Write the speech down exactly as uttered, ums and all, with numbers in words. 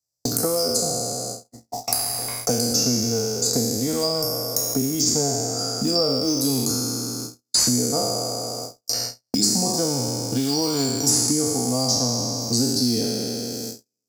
дело, первичное дело людям света. И смотрим, привело ли к успеху наша затея.